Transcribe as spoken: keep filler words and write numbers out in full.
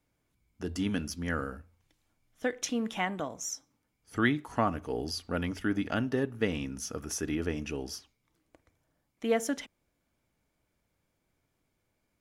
The Demon's Mirror. Thirteen Candles. Three chronicles running through the undead veins of the City of Angels. The Esoteric.